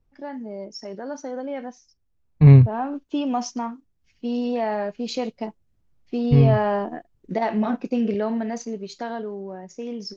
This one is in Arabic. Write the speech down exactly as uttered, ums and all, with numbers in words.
فكرة ان صيدلة صيدلية بس. امم. تمام، في مصنع، في آه، في شركة، في امم. آه، ده ماركتينج اللي هم الناس اللي بيشتغلوا سيلز